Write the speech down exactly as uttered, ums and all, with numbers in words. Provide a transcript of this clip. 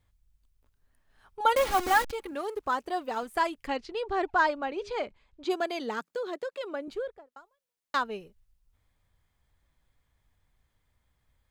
મને હમણાં જ એક નોંધપાત્ર વ્યાવસાયિક ખર્ચની ભરપાઈ મળી છે, જે મને લાગતું હતું કે મંજૂર કરવામાં નહીં આવે.